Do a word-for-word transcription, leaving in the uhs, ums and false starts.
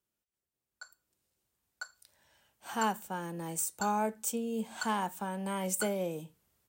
Have a nice party, have a nice day.